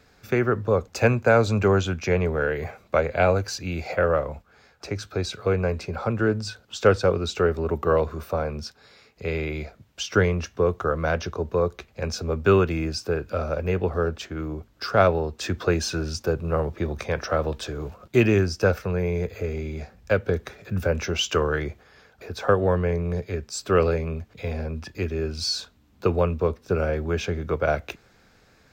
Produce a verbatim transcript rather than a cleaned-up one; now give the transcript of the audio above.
Favorite book, ten thousand Doors of January by Alex E. Harrow. Takes place early nineteen hundreds. Starts out with the story of a little girl who finds a strange book or a magical book and some abilities that uh, enable her to travel to places that normal people can't travel to. It is definitely a epic adventure story. It's heartwarming, it's thrilling, and it is the one book that I wish I could go back